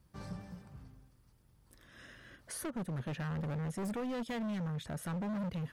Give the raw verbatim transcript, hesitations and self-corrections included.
صبحتون بخیر شنوندگان عزیز. رویا کریمی من هستم با مهمترین